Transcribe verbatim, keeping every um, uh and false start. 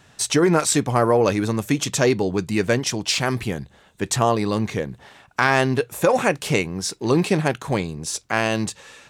During that super high roller, he was on the feature table with the eventual champion, Vitaly Lunkin. And Phil had kings, Lunkin had queens, and